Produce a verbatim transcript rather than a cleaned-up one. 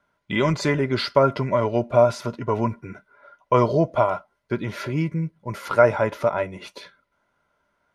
Die unzählige Spaltung Europas wird überwunden, Europa wird in Frieden und Freiheit vereinigt.